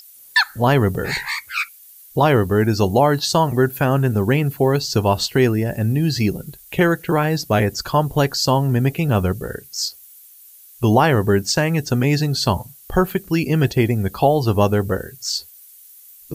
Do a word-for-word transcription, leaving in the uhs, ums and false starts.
Lyrebird. Lyrebird is a large songbird found in the rainforests of Australia and New Zealand, characterized by its complex song mimicking other birds. The lyrebird sang its amazing song, perfectly imitating the calls of other birds.